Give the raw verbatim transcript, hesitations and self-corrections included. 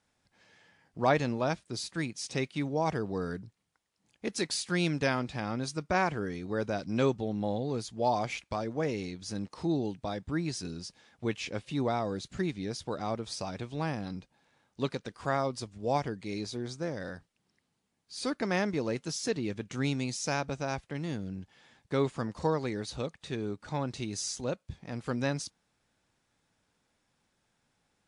Right and left the streets take you waterward. Its extreme down town is the Battery, where that noble mole is washed by waves, and cooled by breezes, which a few hours previous were out of sight of land. Look at the crowds of water gazers there. Circumambulate the city of a dreamy Sabbath afternoon. Go from Corlier's Hook to Coenties Slip, and from thence